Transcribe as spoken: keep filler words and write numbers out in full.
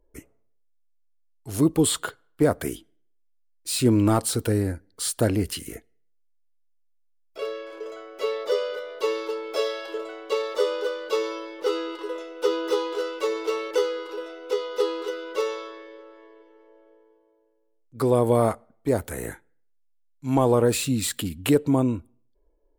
Выпуск пятый. Семнадцатое столетие. Глава пятая. Малороссийский гетман,